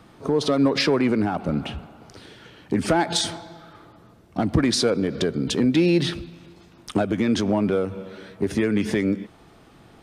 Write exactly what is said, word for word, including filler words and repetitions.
Of course, I'm not sure it even happened. In fact, I'm pretty certain it didn't. Indeed, I begin to wonder if the only thing